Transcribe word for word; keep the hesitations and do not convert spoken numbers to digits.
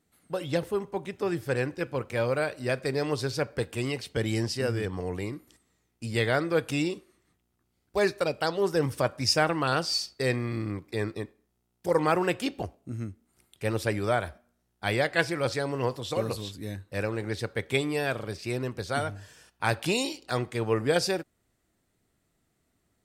Bueno, ya fue un poquito diferente porque ahora ya teníamos esa pequeña experiencia uh-huh. de Moline y llegando aquí, pues tratamos de enfatizar más en, en, en formar un equipo uh-huh. que nos ayudara. Allá casi lo hacíamos nosotros solos. Solos yeah. Era una iglesia pequeña, recién empezada. Uh-huh. Aquí, aunque volvió a ser